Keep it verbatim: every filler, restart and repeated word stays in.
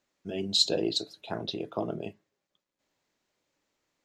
Mainstays of the county economy.